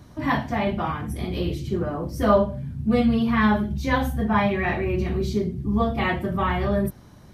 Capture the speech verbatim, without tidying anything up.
peptide bonds in H two O. So when we have just the biuret reagent, we should look at the vial and